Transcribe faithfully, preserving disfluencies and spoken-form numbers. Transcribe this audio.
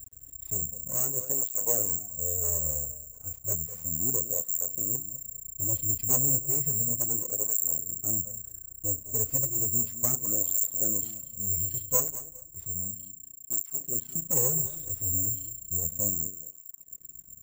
Sim, nós temos agora é, a cidade segura, a cidade segura, e nosso objetivo é manter esse número cada vez mais. Então, perceba que em dois mil e vinte e quatro nós fizemos um registro histórico, esses números, e superamos esses números de uma forma